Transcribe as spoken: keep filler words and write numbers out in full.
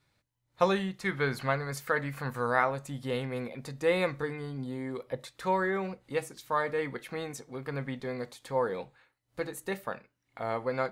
Hello YouTubers, my name is Freddy from Virality Gaming, and today I'm bringing you a tutorial. Yes, it's Friday, which means we're going to be doing a tutorial, but it's different. Uh, we're not